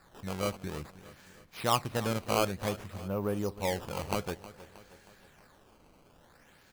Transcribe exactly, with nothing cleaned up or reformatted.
No, that's good. Shock is identified in patients with no radial pulse and a heart rate